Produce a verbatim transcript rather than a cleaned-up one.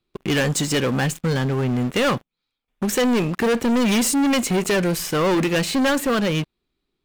이런 주제로 말씀을 나누고 있는데요. 목사님, 그렇다면 예수님의 제자로서 우리가 신앙생활을